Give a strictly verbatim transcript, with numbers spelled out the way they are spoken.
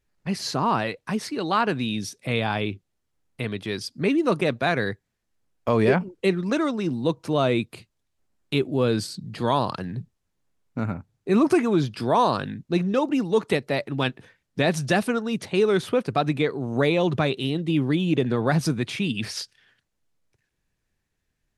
I saw it. I see a lot of these A I images. Maybe they'll get better. Oh, yeah? It, it literally looked like it was drawn. Uh-huh. It looked like it was drawn. Like, nobody looked at that and went, that's definitely Taylor Swift about to get railed by Andy Reid and the rest of the Chiefs.